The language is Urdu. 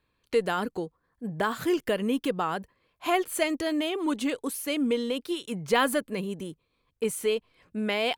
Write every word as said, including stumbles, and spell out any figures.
اقتدار کو داخل کرنے کے بعد ہیلتھ سینٹر نے مجھے اس سے ملنے کی اجازت نہیں دی۔ اس سے میں